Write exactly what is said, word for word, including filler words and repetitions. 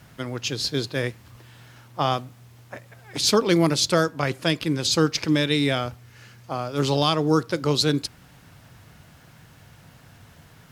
which is his day. Uh, I, I certainly want to start by thanking the search committee. Uh, uh, there's a lot of work that goes into